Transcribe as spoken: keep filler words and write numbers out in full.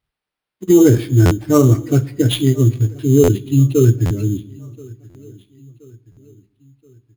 Una vez finalizadas las prácticas sigue con su estudio distinto de periodismo.